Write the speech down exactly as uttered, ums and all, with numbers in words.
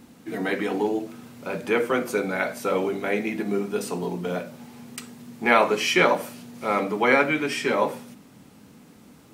There may be a little uh, difference in that, so we may need to move this a little bit. Now the shelf, um, the way I do the shelf